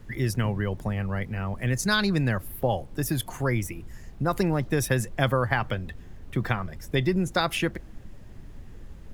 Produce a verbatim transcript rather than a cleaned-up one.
is no real plan right now, and it's not even their fault. This is crazy. Nothing like this has ever happened to comics. They didn't stop shipping